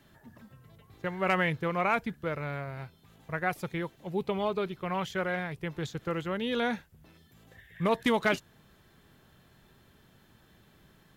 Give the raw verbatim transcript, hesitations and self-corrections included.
Siamo veramente onorati per uh, un ragazzo che io ho avuto modo di conoscere ai tempi del settore giovanile, un ottimo calciatore.